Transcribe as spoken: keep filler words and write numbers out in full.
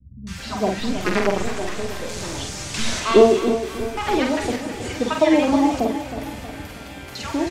Et, et, et, et, et, et, et, et, et, et, et, et,